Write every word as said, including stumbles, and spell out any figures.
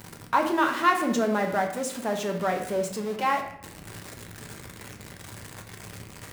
I cannot half enjoy my breakfast without your bright face to look at.